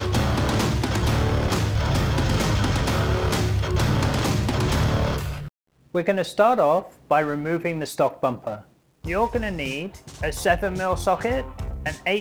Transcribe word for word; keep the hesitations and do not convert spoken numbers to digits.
We're going to start off by removing the stock bumper. You're going to need a seven mil socket, an eight